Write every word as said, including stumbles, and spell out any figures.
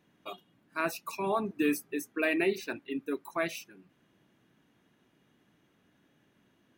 has called this explanation into question.